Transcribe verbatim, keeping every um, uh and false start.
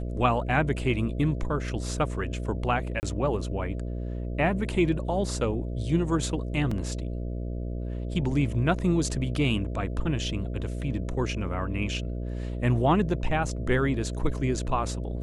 while advocating impartial suffrage for black as well as white, advocated also universal amnesty. He believed nothing was to be gained by punishing a defeated portion of our nation, and wanted the past buried as quickly as possible.